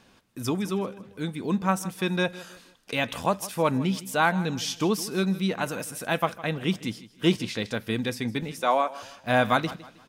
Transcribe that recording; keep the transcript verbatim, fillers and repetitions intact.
sowieso irgendwie unpassend finde. Er trotzt vor nichtssagendem Stuss irgendwie. Also es ist einfach ein richtig, richtig schlechter Film. Deswegen bin ich sauer, äh, weil ich